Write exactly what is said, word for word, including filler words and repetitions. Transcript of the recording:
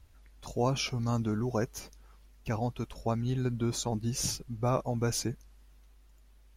trois chemin de Lourette, quarante-trois mille deux cent dix Bas-en-Basset